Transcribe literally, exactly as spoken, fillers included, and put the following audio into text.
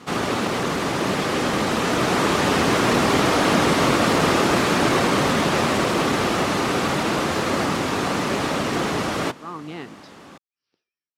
Wrong end.